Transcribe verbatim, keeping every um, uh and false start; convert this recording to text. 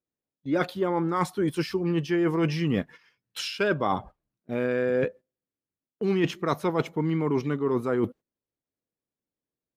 jaki ja mam nastrój i co się u mnie dzieje w rodzinie. Trzeba e, umieć pracować pomimo różnego rodzaju